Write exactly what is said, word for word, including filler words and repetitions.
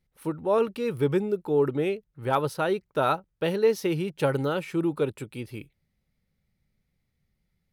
Football के विभिन्न code में व्यावसायिकता पहले से ही चढ़ना शुरू कर चुकी थी।